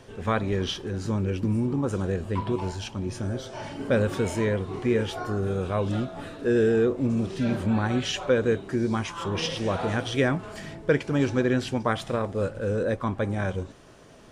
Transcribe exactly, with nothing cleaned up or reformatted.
várias zonas do mundo, mas a Madeira tem todas as condições para fazer deste rally uh, um motivo mais para que mais pessoas se desloquem à região, para que também os madeirenses vão para a estrada uh, acompanhar